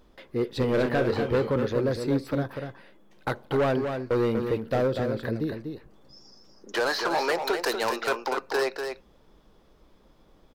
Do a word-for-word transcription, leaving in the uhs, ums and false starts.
Eh, señor alcalde, ¿se puede conocer la cifra actual o de infectados en la alcaldía? Yo en ese momento tenía un reporte de